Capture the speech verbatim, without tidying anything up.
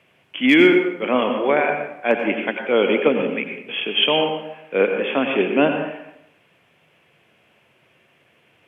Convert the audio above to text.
qui, eux, renvoient à des facteurs économiques. Ce sont euh, essentiellement